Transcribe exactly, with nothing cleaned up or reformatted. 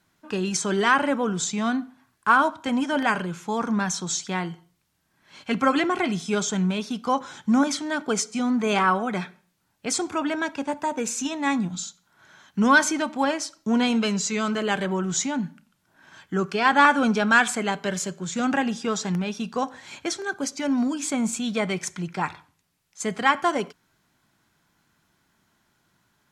que hizo la revolución ha obtenido la reforma social. El problema religioso en México no es una cuestión de ahora, es un problema que data de cien años. No ha sido, pues, una invención de la revolución. Lo que ha dado en llamarse la persecución religiosa en México es una cuestión muy sencilla de explicar. Se trata de que